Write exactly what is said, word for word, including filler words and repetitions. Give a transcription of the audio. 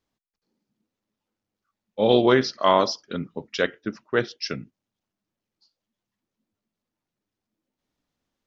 Always ask an objective question.